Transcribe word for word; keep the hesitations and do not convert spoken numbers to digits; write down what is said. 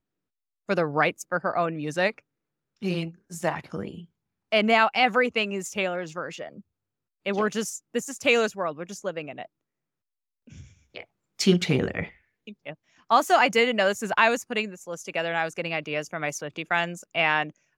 for the rights for her own music. Exactly. And now everything is Taylor's version. And yes. we're just, this is Taylor's world. We're just living in it. Yeah. Team Taylor. Team Taylor. Also, I didn't know this is, I was putting this list together and I was getting ideas from my Swiftie friends. And